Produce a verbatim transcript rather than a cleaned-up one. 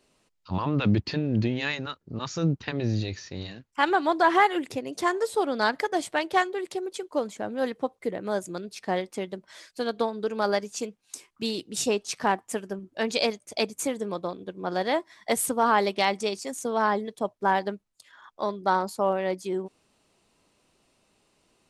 Tamam da bütün dünyayı na- nasıl temizleyeceksin ya? Tamam, o da her ülkenin kendi sorunu arkadaş. Ben kendi ülkem için konuşuyorum. Lollipop küreme ızmanı çıkartırdım. Sonra dondurmalar için bir bir şey çıkartırdım. Önce erit, eritirdim o dondurmaları. E, sıvı hale geleceği için sıvı halini toplardım. Ondan sonracığım